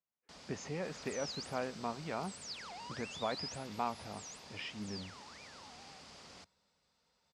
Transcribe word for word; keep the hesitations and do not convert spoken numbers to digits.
Bisher ist der erste Teil "Maria" und der zweite Teil "Martha" erschienen.